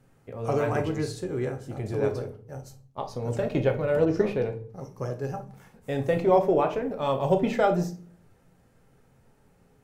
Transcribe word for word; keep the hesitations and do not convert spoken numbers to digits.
other, other languages. languages too, yes. You can absolutely. do that too. Yes. Awesome. Well, That's thank right. you, Jeffman. I really appreciate it. I'm glad to help. And thank you all for watching. Um, I hope you try out this